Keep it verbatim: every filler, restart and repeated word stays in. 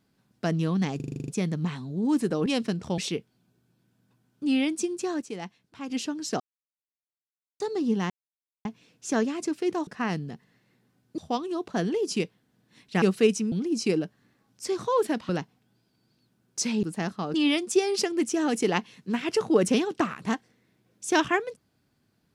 把牛奶溅得满屋子都面粉同时。女人惊叫起来，拍着双手。这么一来，小鸭就飞到看呢，黄油盆里去，然后又飞进笼里去了，最后才跑来。这次才好，女人尖声地叫起来，拿着火钳要打他。小孩们